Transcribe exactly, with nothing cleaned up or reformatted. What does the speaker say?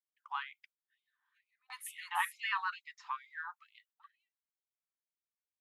Like, it's and I it's play a little guitar, but